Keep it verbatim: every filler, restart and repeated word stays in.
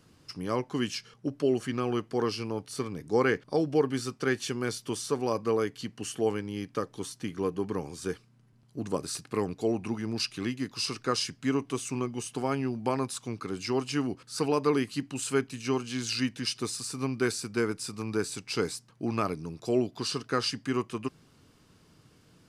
Mijalković u polufinalu je poražena od Crne Gore, a u borbi za treće mesto savladala ekipu Slovenije i tako stigla do bronze. U dvadeset prvom kolu druge muške lige košarkaši Pirota su na gostovanju u Banatskom Karađorđevu savladali ekipu Sveti Đorđe iz Žitišta sa sedamdeset devet sedamdeset šest. U narednom kolu košarkaši Pirota